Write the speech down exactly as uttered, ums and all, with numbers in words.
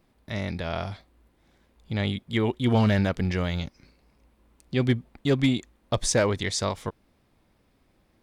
and uh, you know, you you you won't end up enjoying it. You'll be you'll be upset with yourself for